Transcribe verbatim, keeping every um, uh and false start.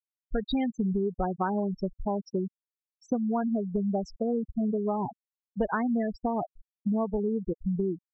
Perchance, indeed, by violence of palsy, some one has been thus wholly turned awry, but I ne'er saw it, nor believed it can be.